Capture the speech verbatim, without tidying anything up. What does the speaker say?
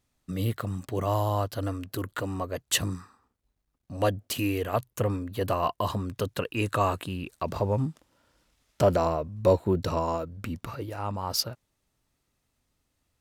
मेकं पुरातनं दुर्गम् अगच्छम्, मध्येरात्रं यदा अहं तत्र एकाकी अभवम् तदा बहुधा बिभयामास।